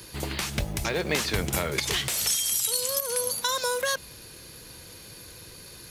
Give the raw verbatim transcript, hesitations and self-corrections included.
I don't mean to impose.